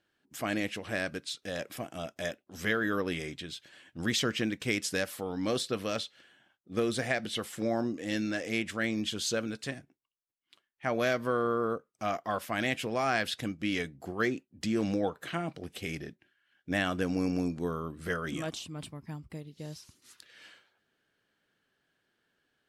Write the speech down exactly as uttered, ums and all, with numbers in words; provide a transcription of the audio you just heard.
financial habits at uh, at very early ages. And research indicates that for most of us, those habits are formed in the age range of seven to ten. However, uh, our financial lives can be a great deal more complicated now than when we were very young. Much, much more complicated, yes.